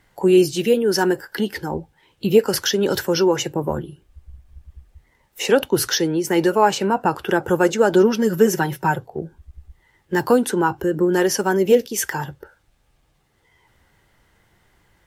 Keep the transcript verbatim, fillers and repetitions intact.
Ku jej zdziwieniu zamek kliknął i wieko skrzyni otworzyło się powoli. W środku skrzyni znajdowała się mapa, która prowadziła do różnych wyzwań w parku. Na końcu mapy był narysowany wielki skarb.